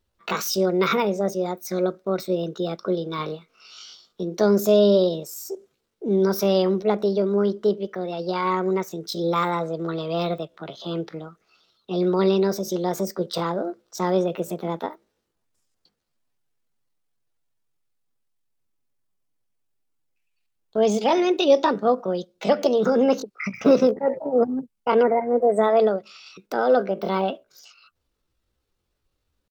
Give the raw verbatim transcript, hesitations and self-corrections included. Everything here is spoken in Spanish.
a esa ciudad solo por su identidad culinaria. Entonces, no sé, un platillo muy típico de allá, unas enchiladas de mole verde, por ejemplo. El mole, no sé si lo has escuchado, ¿sabes de qué se trata? Pues realmente yo tampoco, y creo que ningún mexicano, creo que ningún mexicano realmente sabe lo todo lo que trae.